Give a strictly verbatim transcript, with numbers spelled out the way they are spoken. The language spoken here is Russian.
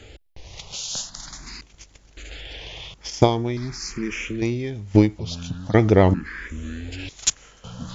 самые смешные выпуски программ